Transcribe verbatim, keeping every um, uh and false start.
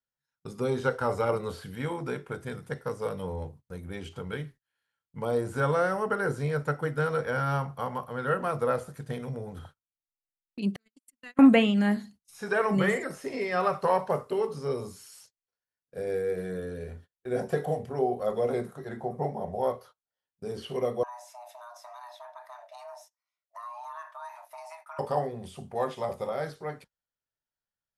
Os dois já casaram no civil, daí pretende até casar no na igreja também. Mas ela é uma belezinha, tá cuidando, é a a ma a melhor madrasta que tem no mundo. Então eles se deram bem, né, Se deram bem, nesse assim, ela topa todas as, eh, ele até comprou agora ele ele comprou uma moto, daí eles foram agora esse final de semana eles foram pra Campinas, daí ela põe fez ele colocar um suporte lá atrás pra que